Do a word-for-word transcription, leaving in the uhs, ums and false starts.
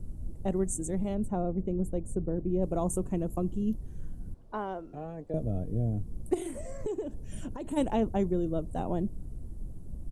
Edward Scissorhands, how everything was like suburbia, but also kind of funky. Um, I get that, yeah. I kind I, I really loved that one.